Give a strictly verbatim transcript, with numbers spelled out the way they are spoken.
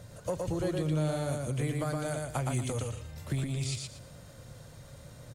oppure di un Ray-Ban Aviator, quindi